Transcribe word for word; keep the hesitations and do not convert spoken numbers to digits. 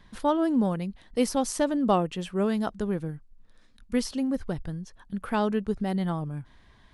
The following morning they saw seven barges rowing up the river, bristling with weapons and crowded with men in armour.